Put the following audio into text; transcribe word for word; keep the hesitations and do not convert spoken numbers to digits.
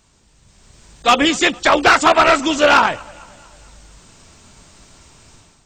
तो अभी सिर्फ चौदह सौ बरस गुजरा है।